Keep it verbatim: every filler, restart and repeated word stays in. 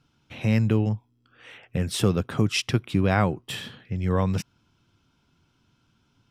handle. And so the coach took you out and you're on the